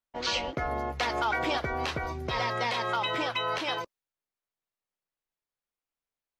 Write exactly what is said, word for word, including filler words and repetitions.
That's a pimp. That, that's a pimp. Pimp.